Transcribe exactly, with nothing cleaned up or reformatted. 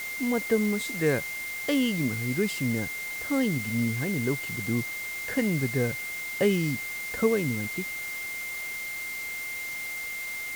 ꯃꯇꯝ ꯑꯁꯤꯗ ꯑꯩꯒꯤ ꯃꯍꯩꯔꯣꯏꯁꯤꯡꯅ ꯊꯥꯏꯅꯒꯤꯅꯤ ꯍꯥꯏꯅ ꯂꯧꯈꯤꯕꯗꯨ ꯈꯟꯕꯗ ꯑꯩ ꯊꯋꯥꯏ ꯅꯨꯡꯉꯥꯏꯇꯦ꯫